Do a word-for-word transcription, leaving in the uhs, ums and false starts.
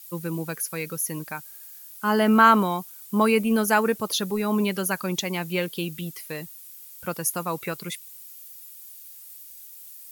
wymówek swojego synka. Ale mamo, moje dinozaury potrzebują mnie do zakończenia wielkiej bitwy, protestował Piotruś.